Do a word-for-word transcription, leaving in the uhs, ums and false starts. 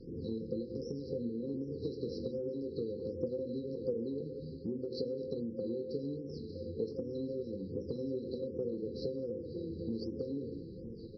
En la pelea semifinal México que se está hablando que acabaron liga por liga y un boxeador de treinta y ocho años está dando la cara por el boxeo mexicano.